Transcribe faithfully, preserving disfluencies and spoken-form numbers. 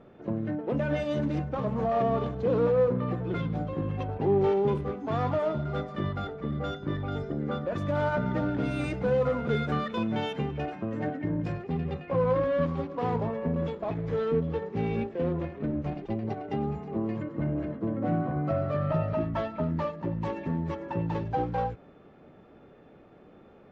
When that Andy fell in love, he took the bleed. Oh, sweet mama, that's got them deep and blue. Oh, sweet mama, I took the deep and blue.